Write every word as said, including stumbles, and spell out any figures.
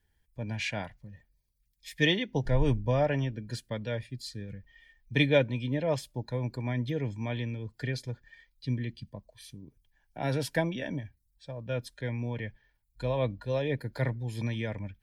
понашарпали. Впереди полковые барыни да господа офицеры. Бригадный генерал с полковым командиром в малиновых креслах темляки покусывают. А за скамьями солдатское море, голова к голове, как арбузы на ярмарке.